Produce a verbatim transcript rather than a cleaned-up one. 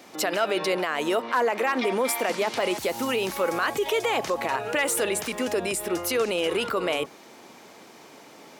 diciannove gennaio alla grande mostra di apparecchiature informatiche d'epoca presso l'Istituto di Istruzione Enrico Medici.